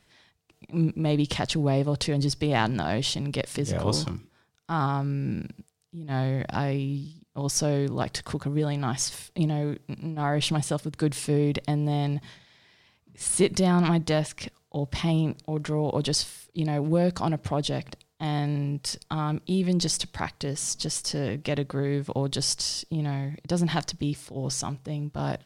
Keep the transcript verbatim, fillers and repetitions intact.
maybe catch a wave or two and just be out in the ocean, get physical. Yeah, awesome. Um, you know, I also like to cook a really nice, you know, nourish myself with good food and then sit down at my desk or paint or draw or just, you know, work on a project and um, even just to practice, just to get a groove or just, you know, it doesn't have to be for something, but